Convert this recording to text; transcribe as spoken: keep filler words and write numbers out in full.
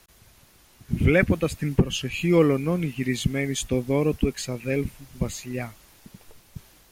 βλέποντας την προσοχή ολονών γυρισμένη στο δώρο του εξαδέλφου του Βασιλιά.